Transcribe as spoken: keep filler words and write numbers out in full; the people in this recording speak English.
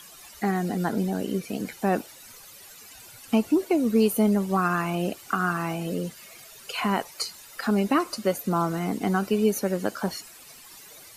um, and let me know what you think. But I think the reason why I kept coming back to this moment, and I'll give you sort of the cliff